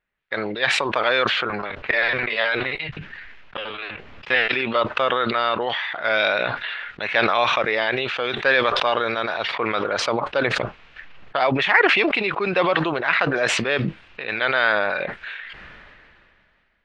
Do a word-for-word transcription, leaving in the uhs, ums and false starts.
كان بيحصل تغير في المكان يعني، فبالتالي بضطر ان انا اروح آه، مكان اخر يعني، فبالتالي بضطر ان انا ادخل مدرسة مختلفة. او مش عارف، يمكن يكون ده برضو من احد الاسباب ان انا